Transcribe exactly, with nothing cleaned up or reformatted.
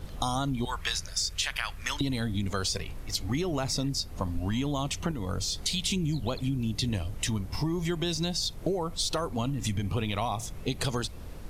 on your business, check out Millionaire University. It's real lessons from real entrepreneurs teaching you what you need to know to improve your business or start one if you've been putting it off. It covers